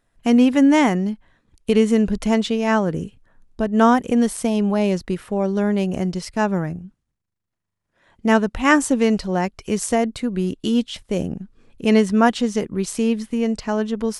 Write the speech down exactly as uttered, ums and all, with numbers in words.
And even then, it is in potentiality, but not in the same way as before learning and discovering. Now the passive intellect is said to be each thing, inasmuch as it receives the intelligible